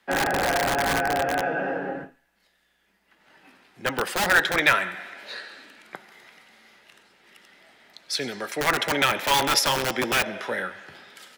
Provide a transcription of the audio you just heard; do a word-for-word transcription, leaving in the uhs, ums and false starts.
Number four hundred twenty-nine. See, number four hundred twenty-nine. Following this song, we'll be led in prayer.